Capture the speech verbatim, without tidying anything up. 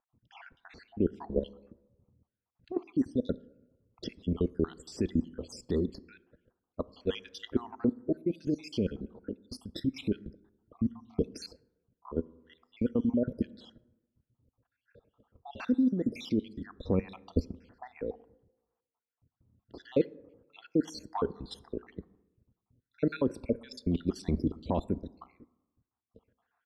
He's not taking over a city or state, a place to take over an organization or an institution, a movement, or a market. How do you make sure that your plan doesn't fail? Today, let's start this story. I know it's practicing listening to the talk of the